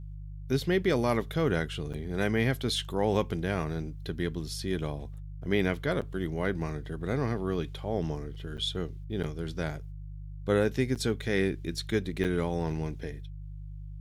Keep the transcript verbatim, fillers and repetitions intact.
This may be a lot of code, actually, and I may have to scroll up and down and to be able to see it all. I mean, I've got a pretty wide monitor, but I don't have a really tall monitor, so, you know, there's that. But I think it's okay. It's good to get it all on one page.